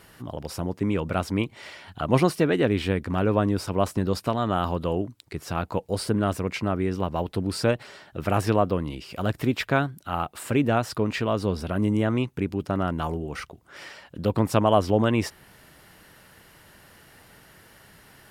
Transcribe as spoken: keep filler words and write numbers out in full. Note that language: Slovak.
alebo samotnými obrazmi. A možno ste vedeli, že k maľovaniu sa vlastne dostala náhodou, keď sa ako osemnásťročná viezla v autobuse, vrazila do nich električka a Frida skončila so zraneniami pripútaná na lôžku. Dokonca mala zlomený